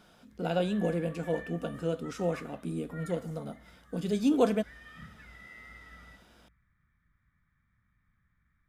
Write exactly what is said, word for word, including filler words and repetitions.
来到英国这边之后，读本科、读硕士啊，毕业、工作等等的，我觉得英国这边